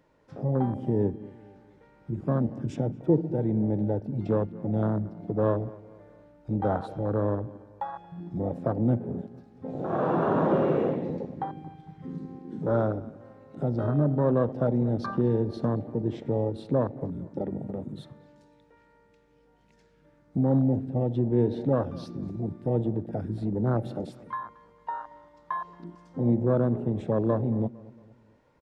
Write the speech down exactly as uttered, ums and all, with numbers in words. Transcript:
هایی که میخوان تشتت در این ملت ایجاد کنند، خدا این دستها را موفق نکند. و از همه بالاتر این است که انسان خودش را اصلاح کند. در محرم انسان ما محتاج به اصلاح هستیم، محتاج به تهذیب نفس هستیم. امیدوارم که انشاءالله این